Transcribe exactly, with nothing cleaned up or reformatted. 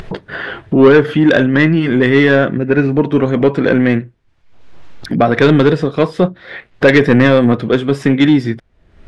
وفي الألماني اللي هي مدارس برضو راهبات الألماني. بعد كده المدارس الخاصة اتجهت إن هي ما تبقاش بس إنجليزي،